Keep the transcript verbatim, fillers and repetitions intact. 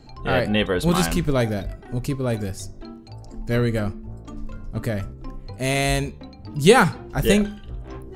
Yeah, All right, neighbor's We'll mine. just keep it like that. We'll keep it like this. There we go. Okay. And yeah, I yeah. think